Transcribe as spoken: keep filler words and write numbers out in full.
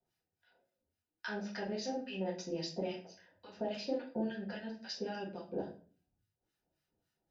Els carrers empinats i estrets ofereixen un encant especial al poble.